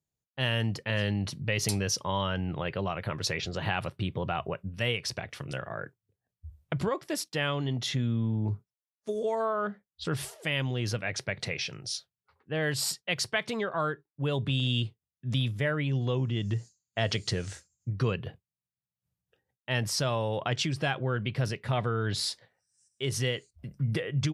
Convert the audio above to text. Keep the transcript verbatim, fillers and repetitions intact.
and and basing this on like a lot of conversations I have with people about what they expect from their art. I broke this down into four sort of families of expectations. There's expecting your art will be the very loaded adjective good. And so I choose that word because it covers, is it, d- do